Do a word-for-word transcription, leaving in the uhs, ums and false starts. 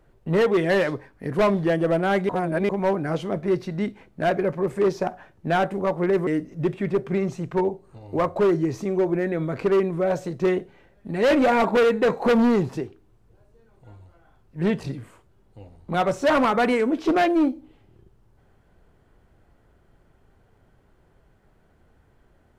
nebwe etwa mjanja banage kwanga niko mawo nasoma PhD nabira professor natuka ku level deputy principal mm. wa college singo bunene mu Makerere University naye lyakoledde community mm. relative mm. mwabasamu abali mukimanyi